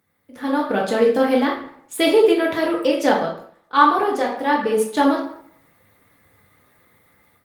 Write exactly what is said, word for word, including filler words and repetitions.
ଥାନ ପ୍ରଚଳିତ ହେଲା। ସେହି ଦିନଠାରୁ ଏଯାବତ୍ ଆମର ଯାତ୍ରା ବେଶ୍ ଚମତ୍କାର